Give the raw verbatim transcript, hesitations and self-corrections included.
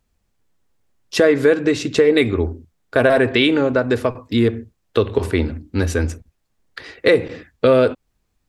ceai verde și ceai negru, care are teină, dar de fapt e tot cofeină, în esență. E,